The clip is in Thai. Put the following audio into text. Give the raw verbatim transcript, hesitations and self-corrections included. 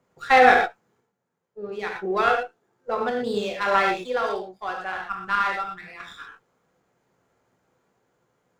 แค่แบบเอออยากรู้ว่าแล้วมันมีอะไรที่เราพอจะทำได้บ้างไหมอะคะ